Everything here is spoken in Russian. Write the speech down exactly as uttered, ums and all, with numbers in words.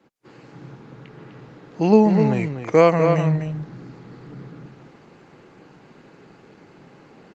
лунный камень